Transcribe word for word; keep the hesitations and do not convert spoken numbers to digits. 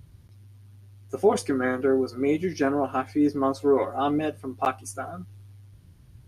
The force commander was Major General Hafiz Masroor Ahmed from Pakistan.